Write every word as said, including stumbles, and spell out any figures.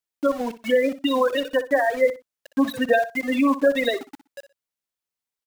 muujiyey intii uu xilka ka hayay dugsigaasi miyuu ka dilay